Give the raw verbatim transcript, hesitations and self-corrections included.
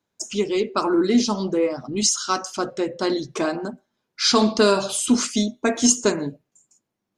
Inspiré par le légendaire Nusrat Fateh Ali Khan, chanteur soufi pakistanais.